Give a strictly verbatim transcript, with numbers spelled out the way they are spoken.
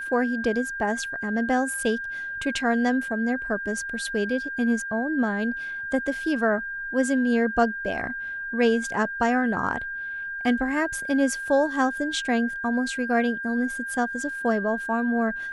for he did his best for Amabel's sake to turn them from their purpose, persuaded in his own mind that the fever was a mere bugbear raised up by Arnaud, and perhaps in his full health and strength, almost regarding illness itself as a foible far more